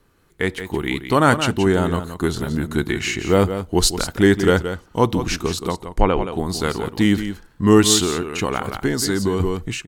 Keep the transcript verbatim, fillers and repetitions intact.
Egykori tanácsadójának közreműködésével hozták létre a dúsgazdag paleokonzervatív Mercer család pénzéből és